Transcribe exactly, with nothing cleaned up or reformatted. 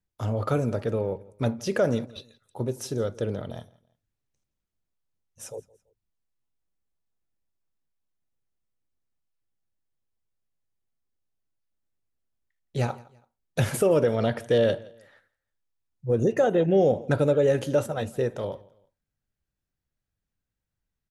あの、わかるんだけど、まあ、直に個別指導やってるのよね。そう。いや、そうでもなくて、もう直でもなかなかやる気出さない生徒